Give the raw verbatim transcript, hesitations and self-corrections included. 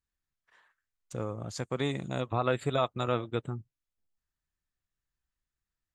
তো আশা করি আহ, ভালোই ছিল আপনার অভিজ্ঞতা।